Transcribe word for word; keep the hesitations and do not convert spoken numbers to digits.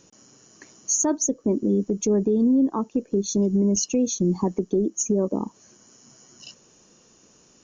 Subsequently, the Jordanian Occupation Administration had the gate sealed off.